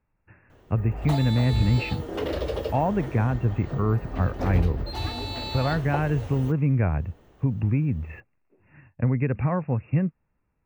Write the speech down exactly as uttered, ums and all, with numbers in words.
of the human imagination. All the gods of the earth are idols, but our God is the living God who bleeds. And we get a powerful hint